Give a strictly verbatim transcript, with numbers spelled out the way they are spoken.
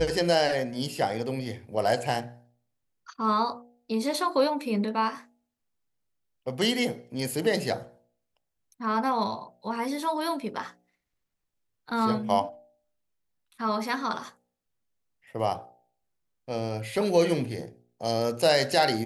现在你想一个东西，我来猜。好，也是生活用品，对吧？呃，不一定，你随便想。好，那我我还是生活用品吧。行，嗯，好，好，我想好了。是吧？呃，生活用品，呃，在家里